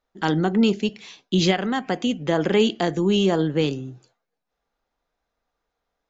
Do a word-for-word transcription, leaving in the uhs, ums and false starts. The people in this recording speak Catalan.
el Magnífic i germà petit del rei Eduí el Vell.